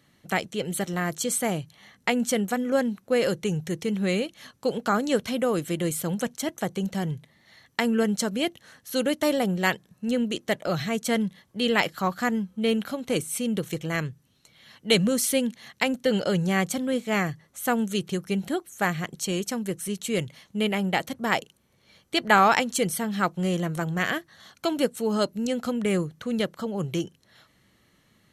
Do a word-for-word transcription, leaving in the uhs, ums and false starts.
Tại tiệm giặt là chia sẻ, anh Trần Văn Luân, quê ở tỉnh Thừa Thiên Huế, cũng có nhiều thay đổi về đời sống vật chất và tinh thần. Anh Luân cho biết, dù đôi tay lành lặn nhưng bị tật ở hai chân, đi lại khó khăn nên không thể xin được việc làm. Để mưu sinh, anh từng ở nhà chăn nuôi gà, song vì thiếu kiến thức và hạn chế trong việc di chuyển nên anh đã thất bại. Tiếp đó, anh chuyển sang học nghề làm vàng mã, công việc phù hợp nhưng không đều, thu nhập không ổn định.